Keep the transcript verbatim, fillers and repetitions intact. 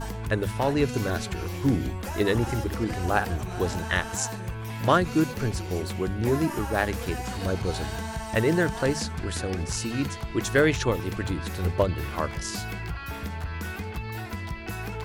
and the folly of the master, who, in anything but Greek and Latin, was an ass. My good principles were nearly eradicated from my bosom, and in their place were sown seeds which very shortly produced an abundant harvest.